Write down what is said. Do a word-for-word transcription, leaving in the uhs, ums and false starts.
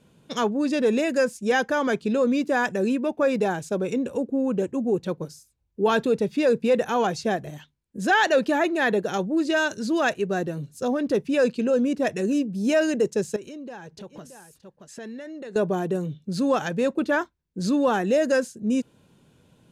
Abuja da Legas ya kama kilomita ɗari bakwai da saba'in da uku da ɗigo takwas, wato tafiyar fiye da awa sha ɗaya. Za a ɗauki hanya daga Abuja zuwa Ibadan tsawon tafiyar kilomita ɗari biyar da casa'in da takwas, sannan daga Ibadan zuwa Abeokuta zuwa Legas ni